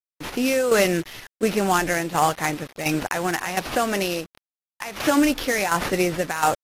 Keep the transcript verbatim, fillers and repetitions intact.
you, and we can wander into all kinds of things. I want to, I have so many, I have so many curiosities about